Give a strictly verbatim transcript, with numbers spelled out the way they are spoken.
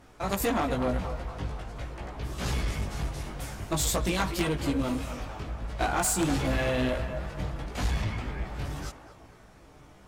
Ela tá ferrada agora. Nossa, só tem arqueiro aqui, mano. Assim, é...